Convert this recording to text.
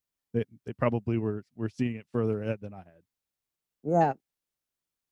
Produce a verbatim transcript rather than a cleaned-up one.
they, they probably were, were seeing it further ahead than I had. Yeah.